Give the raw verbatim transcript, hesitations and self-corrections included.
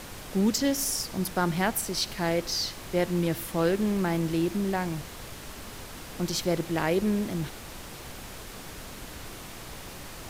Gutes und Barmherzigkeit werden mir folgen mein Leben lang, und ich werde bleiben im